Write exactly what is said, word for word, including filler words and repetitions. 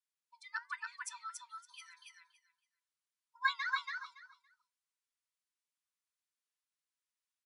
I do not want him to lose me either. Why not?